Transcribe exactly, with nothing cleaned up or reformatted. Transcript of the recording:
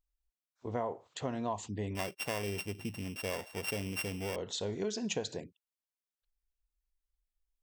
without turning off and being like Charlie is repeating himself or saying the same words. So it was interesting.